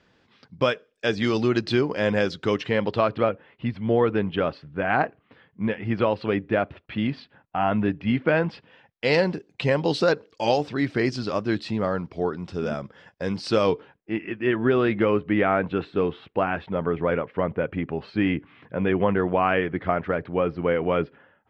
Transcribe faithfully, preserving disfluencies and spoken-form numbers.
But as you alluded to, and as Coach Campbell talked about, he's more than just that. He's also a depth piece on the defense. And Campbell said all three phases of their team are important to them. And so it, it really goes beyond just those splash numbers right up front that people see, and they wonder why the contract was the way it was.